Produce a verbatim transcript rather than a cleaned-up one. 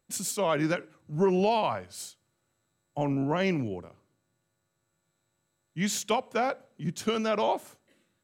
society that relies on rainwater. You stop that, you turn that off,